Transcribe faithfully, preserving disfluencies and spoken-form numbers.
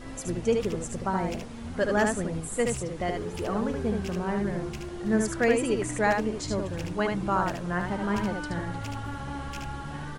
It's ridiculous to buy it, but Leslie insisted that it was the only thing for my room, and those crazy, extravagant children went and bought it when I had my head turned.